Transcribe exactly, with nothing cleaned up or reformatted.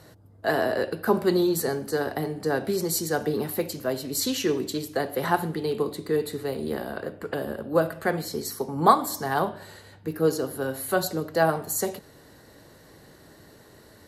uh, companies and uh, and uh, businesses are being affected by this issue, which is that they haven't been able to go to their uh, uh, work premises for months now because of the first lockdown, the second.